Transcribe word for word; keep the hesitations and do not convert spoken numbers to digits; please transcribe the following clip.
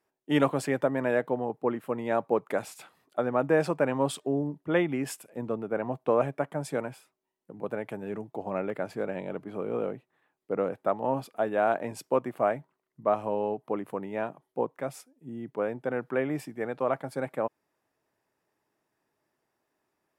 Y nos consiguen también allá como Polifonía Podcast. Además de eso, tenemos un playlist en donde tenemos todas estas canciones. Voy a tener que añadir un cojonal de canciones en el episodio de hoy. Pero estamos allá en Spotify bajo Polifonía Podcast. Y pueden tener playlist y tiene todas las canciones que